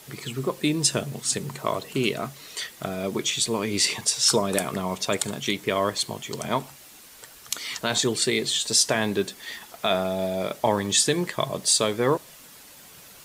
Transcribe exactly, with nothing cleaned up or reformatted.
because we've got the internal SIM card here, uh, which is a lot easier to slide out now I've taken that G P R S module out. And as you'll see, it's just a standard uh, orange SIM card. So there are